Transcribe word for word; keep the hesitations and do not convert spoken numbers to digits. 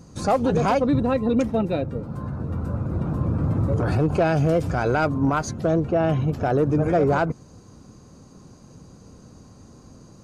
सब विधायक सभी विधायक हेलमेट पहन के आए थे। पहन के आए हैं, काला मास्क पहन के आए हैं, काले दिन का याद